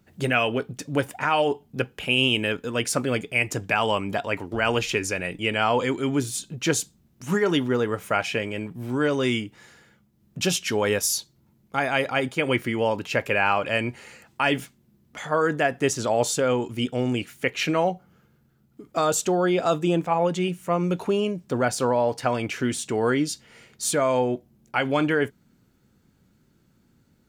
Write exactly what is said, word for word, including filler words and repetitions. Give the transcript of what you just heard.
you know, w- without the pain of like something like Antebellum that like relishes in it, you know, it, it was just really, really refreshing and really just joyous. I, I, I can't wait for you all to check it out. And I've heard that this is also the only fictional uh, story of the anthology from McQueen. The rest are all telling true stories. So I wonder if